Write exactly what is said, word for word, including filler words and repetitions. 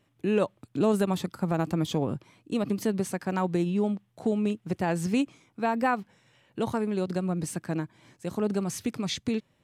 לא, לא זה מה שכוונת המשורר. אם את נמצאת בסכנה או באיום, קומי ותעזבי, ואגב, לא חייבים להיות גם, גם בסכנה. זה יכול להיות גם מספיק משפיל,